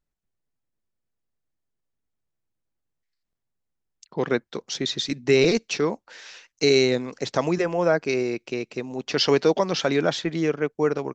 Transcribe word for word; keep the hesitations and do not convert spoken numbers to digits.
Correcto, sí, sí, sí. De hecho, eh, está muy de moda que, que, que muchos, sobre todo cuando salió la serie, yo recuerdo,